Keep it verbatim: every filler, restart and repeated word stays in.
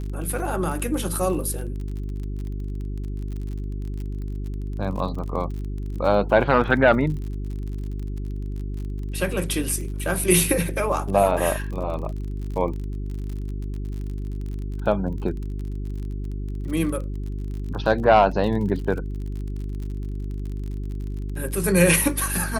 الفرقة ما اكيد مش هتخلص يعني. فاهم قصدك اه. آه، تعرف انا بشجع مين؟ شكلك تشيلسي مش عارف ليه. اوعى. لا لا لا لا خالص. خمن كده. مين بقى؟ بشجع زعيم انجلترا. توتنهام.